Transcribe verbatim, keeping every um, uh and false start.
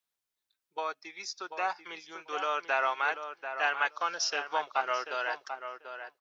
با دویست و ده میلیون دلار درآمد در مکان سوم قرار دارد.